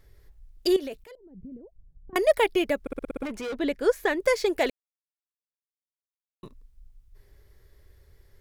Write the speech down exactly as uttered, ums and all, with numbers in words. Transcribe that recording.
ఈ లెక్కల మధ్యలో, పన్ను కట్టేటప్పుడు మన జేబులకు సంతోషం కలిగించే విషయం